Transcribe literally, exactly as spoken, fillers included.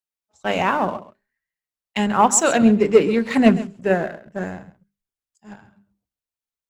play out. And also, I mean, the the you're kind of the the, uh